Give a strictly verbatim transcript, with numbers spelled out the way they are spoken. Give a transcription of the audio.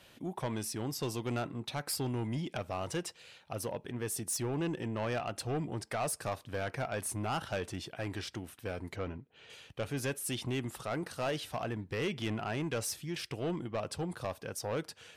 Die E U-Kommission zur sogenannten Taxonomie erwartet, also ob Investitionen in neue Atom- und Gaskraftwerke als nachhaltig eingestuft werden können. Dafür setzt sich neben Frankreich vor allem Belgien ein, das viel Strom über Atomkraft erzeugt